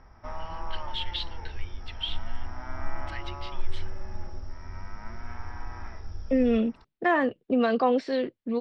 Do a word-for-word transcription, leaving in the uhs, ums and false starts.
呃，他随时都可以，就是再进行一次。嗯，那你们公司如